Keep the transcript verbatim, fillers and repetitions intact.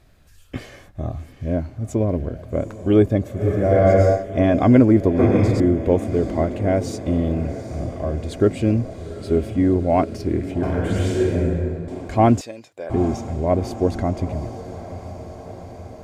Uh, yeah, that's a lot of work, but really thankful for the guys. And I'm going to leave the links to both of their podcasts in uh, our description. So if you want to, if you're interested in content that is a lot of sports content,